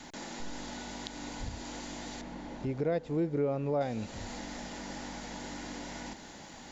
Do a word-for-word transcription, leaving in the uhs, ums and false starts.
играть в игры онлайн